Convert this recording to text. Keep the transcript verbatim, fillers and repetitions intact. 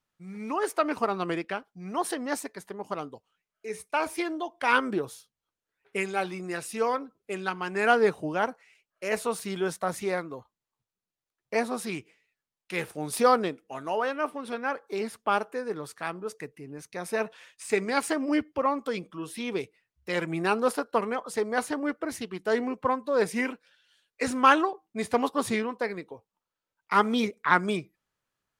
No está mejorando América, no se me hace que esté mejorando. Está haciendo cambios en la alineación, en la manera de jugar, eso sí lo está haciendo. Eso sí, que funcionen o no vayan a funcionar es parte de los cambios que tienes que hacer. Se me hace muy pronto, inclusive terminando este torneo, se me hace muy precipitado y muy pronto decir, es malo, necesitamos conseguir un técnico. A mí, a mí,